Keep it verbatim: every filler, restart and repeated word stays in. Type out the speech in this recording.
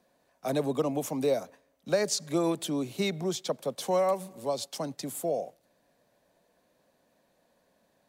And then we're going to move from there. Let's go to Hebrews chapter twelve, verse twenty-four.